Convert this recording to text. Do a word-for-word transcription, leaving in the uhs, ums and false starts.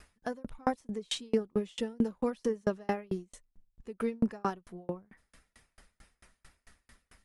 Other parts of the shield were shown the horses of Ares, the grim god of war.